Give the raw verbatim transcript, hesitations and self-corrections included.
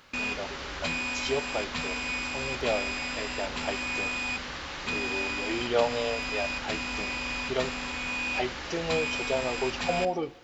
아니라 지역 갈등, 성별에 대한 갈등, 그리고 연령에 대한 갈등, 이런 갈등을 조장하고 혐오를